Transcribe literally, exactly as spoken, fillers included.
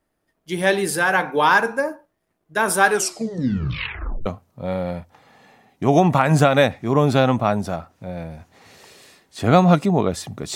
de realizar a guarda das áreas comuns. 예, 요건 반사네. 요런 사연은 반사. 예. 제가 할 게 뭐가 있습니까?